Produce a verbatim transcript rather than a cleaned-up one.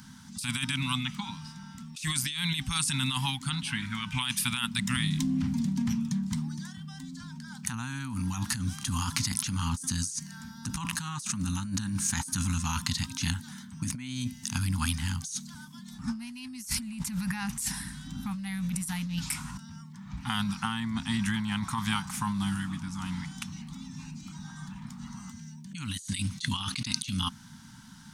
so they didn't run the course. She was the only person in the whole country who applied for that degree. Hello and welcome to Architecture Masters, the podcast from the London Festival of Architecture, with me, Owen Wainhouse. My name is Lita Bhagat from Nairobi Design Week. And I'm Adrian Jankowiak from Nairobi Design Week. You're listening to Architecture Masters.